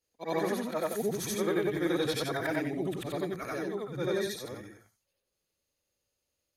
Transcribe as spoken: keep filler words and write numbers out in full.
Possiblement li va deixar cap any molt totalment ràdio de la història.